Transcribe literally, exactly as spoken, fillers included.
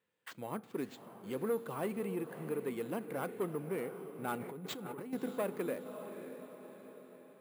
Smart fridge எவ்வளவு காய்கறி இருக்குங்கிறத எல்லாம் ட்ராக் பண்ணும்னு நான் கொஞ்சம் கூட எதிர்பார்க்கல.